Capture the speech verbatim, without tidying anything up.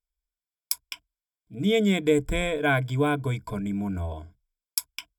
Niĩ nyendete rangi wa ngoikoni mũno.